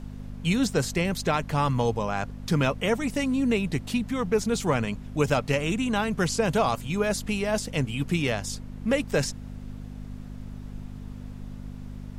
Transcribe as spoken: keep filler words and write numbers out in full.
Use the Stamps dot com mobile app to mail everything you need to keep your business running with up to eighty-nine percent off U S P S and U P S. Make the